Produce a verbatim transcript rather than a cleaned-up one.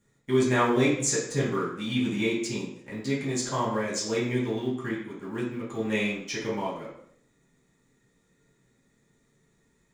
It was now late in September, the eve of the eighteenth, and Dick and his comrades lay near the little creek with the rhythmical name Chickamauga.